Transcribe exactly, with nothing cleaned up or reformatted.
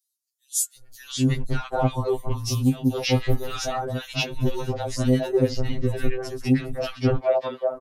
Spettacolo conclusivo, voce,